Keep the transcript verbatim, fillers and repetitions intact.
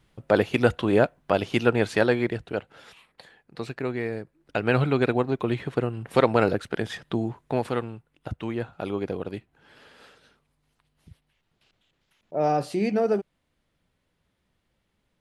para elegir la estudiar, para elegir la universidad a la que quería estudiar. Entonces creo que, al menos en lo que recuerdo del colegio, fueron, fueron buenas las experiencias. ¿Tú, cómo fueron las tuyas? Algo que te acordé. Ah, sí, no, también